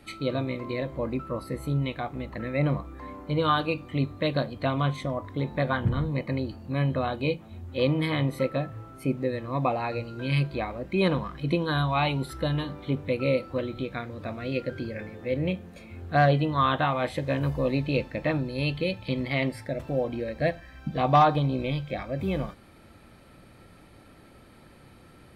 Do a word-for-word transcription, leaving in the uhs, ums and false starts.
කියලා මේ විදිහට පොඩි processing එකක් මෙතන වෙනවා. ඉතින් ඔයාගේ clip එක ඊටමත් short clip එකක් නම් මෙතන ඉක්මනට ඔයාගේ enhance එක සිද්ධ වෙනවා බලාගෙන ඉන්නේ හැකියාව තියෙනවා. ඉතින් ඔයා use කරන clip එකේ quality එක අනුව තමයි ඒක තීරණය වෙන්නේ. ඉතින් ඔයාට අවශ්‍ය කරන quality එකට මේකේ enhance කරපු audio එක ලබා ගැනීම හැකියාව තියෙනවා.